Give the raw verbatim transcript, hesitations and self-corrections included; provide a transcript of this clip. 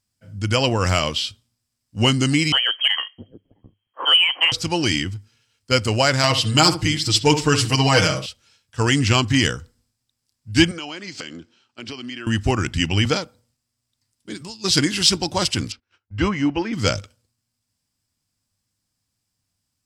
the Delaware House when the media to believe that the White House mouthpiece, the spokesperson for the White House, Karine Jean-Pierre, didn't know anything until the media reported it. Do you believe that? I mean, listen, these are simple questions. Do you believe that?